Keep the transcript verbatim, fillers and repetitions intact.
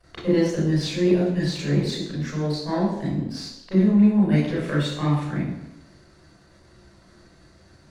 It is the mystery of mysteries who controls all things, to whom we will make your first offering.